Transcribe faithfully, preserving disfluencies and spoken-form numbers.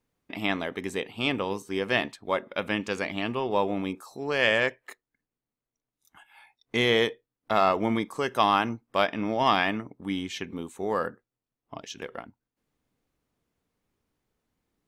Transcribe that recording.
handler because it handles the event. What event does it handle? Well, when we click it, uh, when we click on button one, we should move forward. Well, I should hit run.